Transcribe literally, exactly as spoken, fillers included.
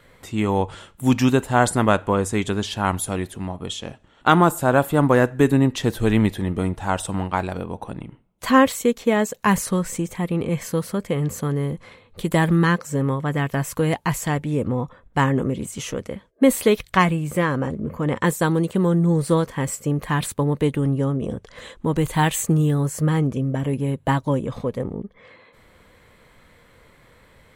و وجود ترس نباید باعث ایجاد شرمساری تو ما بشه. اما از طرفی هم باید بدونیم چطوری میتونیم به این ترسمون غلبه بکنیم. ترس یکی از اساسی ترین احساسات انسانه که در مغز ما و در دستگاه عصبی ما برنامه ریزی شده. مثل یک غریزه عمل میکنه. از زمانی که ما نوزاد هستیم ترس با ما به دنیا میاد. ما به ترس نیازمندیم برای بقای خودمون.